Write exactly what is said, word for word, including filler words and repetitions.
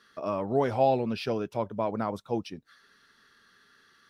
uh, Roy Hall on the show that talked about when I was coaching.